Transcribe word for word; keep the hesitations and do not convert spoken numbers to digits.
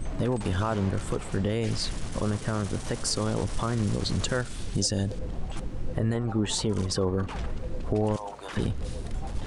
They will be hot underfoot for days, on account of the thick soil of pine needles and turf, he said, and then grew serious over poor old Guppy.